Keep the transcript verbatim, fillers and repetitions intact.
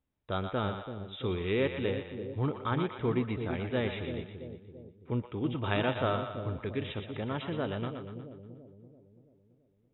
तांतांच सोयरे येतले म्हूण आनीक थोडीं दिसाळीं जाय आशिल्लीं, पूण तूंच भायर आसा म्हणटकीर शक्य नाशें जालें ना.